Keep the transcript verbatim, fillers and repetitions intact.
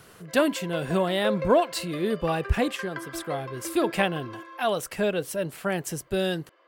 Don't You Know Who I Am, brought to you by Patreon subscribers Phil Cannon, Alice Curtis and Francis Byrne.